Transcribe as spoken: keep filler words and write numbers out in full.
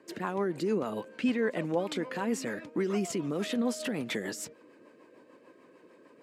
Power duo, Peter and Walter Kaiser, release Emotional Strangers.